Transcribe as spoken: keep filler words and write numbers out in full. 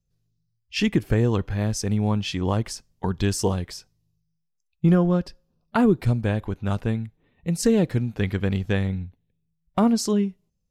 She could fail or pass anyone she likes or dislikes. You know what? I would come back with nothing and say I couldn't think of anything. Honestly,